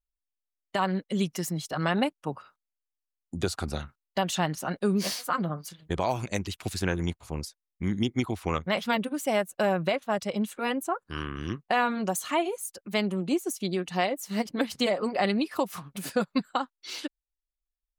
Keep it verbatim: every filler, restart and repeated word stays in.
dann liegt es nicht an meinem MacBook. Das kann sein. Dann scheint es an irgendetwas anderem zu liegen. Wir brauchen endlich professionelle Mikrofons. M- Mikrofone. Na, ich meine, du bist ja jetzt äh, weltweiter Influencer. Mhm. Ähm, das heißt, wenn du dieses Video teilst, vielleicht möchte ja irgendeine Mikrofonfirma